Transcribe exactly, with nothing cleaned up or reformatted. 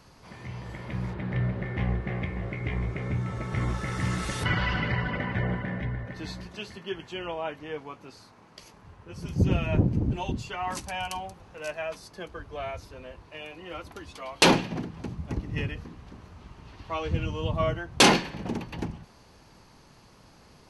Just, just to give a general idea of what this, this is uh, an old shower panel that has tempered glass in it, and you know, it's pretty strong. I can hit it, probably hit it a little harder.